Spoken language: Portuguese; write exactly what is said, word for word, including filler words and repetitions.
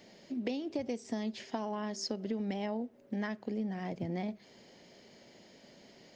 Bem interessante falar sobre o mel na culinária, né?